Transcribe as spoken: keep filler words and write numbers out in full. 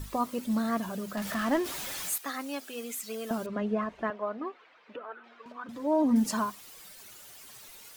पकेटमारहरूका कारण स्थानीय पेरिस रेलहरूमा यात्रा गर्नु डरमर्दो हुन्छ।